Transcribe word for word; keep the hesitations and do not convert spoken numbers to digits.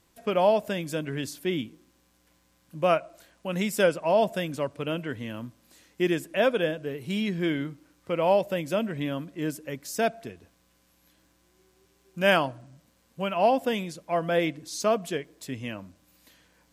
Put all things under his feet. But when he says all things are put under him, it is evident that he who put all things under him is accepted. Now, when all things are made subject to him,